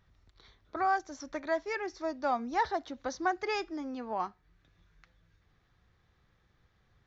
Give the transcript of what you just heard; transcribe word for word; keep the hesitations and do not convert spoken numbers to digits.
просто сфотографируй свой дом я хочу посмотреть на него